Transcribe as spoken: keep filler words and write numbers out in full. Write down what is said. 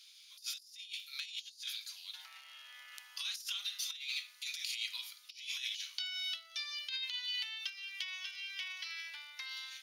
the C major seven chord, I started playing in the key of G major.